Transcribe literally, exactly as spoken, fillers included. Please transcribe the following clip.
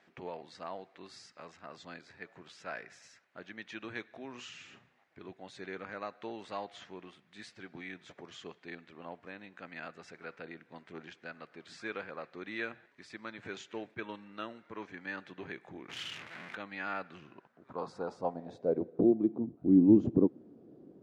aos autos as razões recursais. Admitido o recurso pelo conselheiro relator, os autos foram distribuídos por sorteio no Tribunal Pleno e encaminhados à Secretaria de Controle Externo da Terceira Relatoria, que se manifestou pelo não provimento do recurso. Encaminhado o processo ao Ministério Público, o ilustre